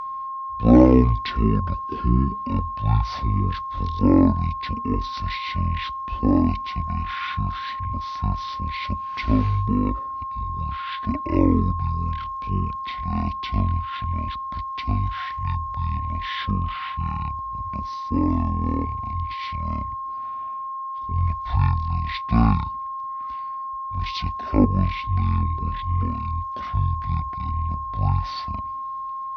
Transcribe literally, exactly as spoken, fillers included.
Brown told the court a briefing was provided to officers prior to their shifts on the fifth of September, in which the Audi was brought to their attention as potentially being associated with the firearm incident from the previous day. Mister Cabot's name was not included in the briefing.